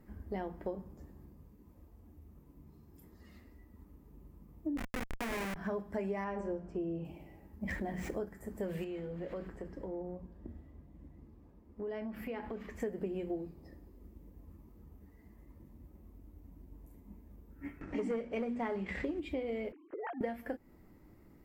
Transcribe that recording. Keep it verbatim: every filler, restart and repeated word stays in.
להרפות. ההרפיה הזאת נכנס עוד קצת אוויר ועוד קצת אור, ואולי מופיע עוד קצת בהירות. וזה, אלה תהליכים שדווקא